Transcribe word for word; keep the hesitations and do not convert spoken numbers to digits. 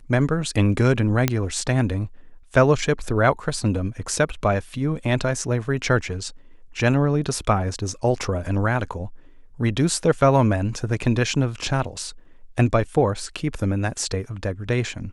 Members in good and regular standing, fellowship throughout Christendom except by a few anti-slavery churches, generally despised as ultra and radical, reduce their fellow men to the condition of chattels, and by force keep them in that state of degradation.